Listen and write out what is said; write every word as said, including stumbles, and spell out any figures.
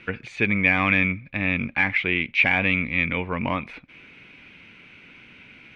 sitting down and, and actually chatting in over a month.